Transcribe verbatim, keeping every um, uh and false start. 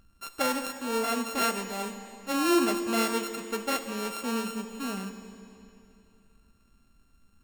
Stay to school on Saturday, and you must manage to forget me as soon as you can.